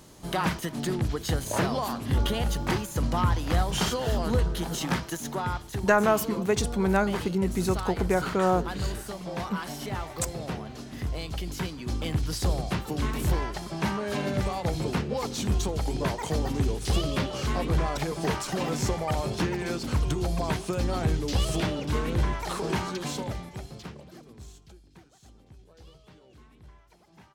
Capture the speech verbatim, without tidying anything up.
got to do with yourself. Can't you be somebody else? Look at you, describe to. Да, аз вече споменах в един епизод колко бях What you talking about calling me a fool? I've been out here for twenty some odd years doing my thing. I ain't no fool, man. Crazy or something.